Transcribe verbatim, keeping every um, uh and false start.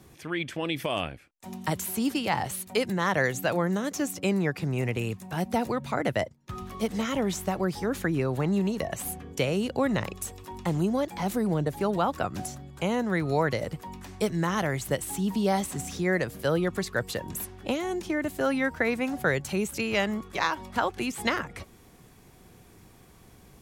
three twenty-five. At C V S, it matters that we're not just in your community, but that we're part of it. It matters that we're here for you when you need us, day or night. And we want everyone to feel welcomed and rewarded. It matters that C V S is here to fill your prescriptions and here to fill your craving for a tasty and, yeah, healthy snack.